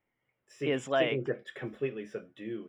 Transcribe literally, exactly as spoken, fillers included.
See, is like completely subdued.